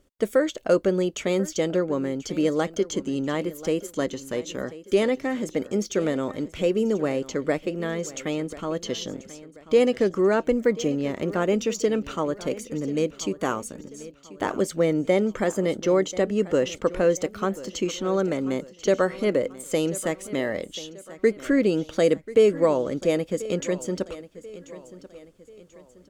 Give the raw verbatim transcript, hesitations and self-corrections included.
The first openly transgender woman to be elected to the United States legislature, Danica has been instrumental in paving the way to recognize trans politicians. Danica grew up in Virginia and got interested in politics in the mid two thousands. That was when then-President George W. Bush proposed a constitutional amendment to prohibit same-sex marriage. Recruiting played a big role in Danica's entrance into politics.